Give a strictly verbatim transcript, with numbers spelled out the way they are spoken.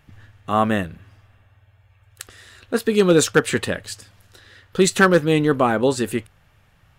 Amen. Let's begin with a scripture text. Please turn with me in your Bibles, if you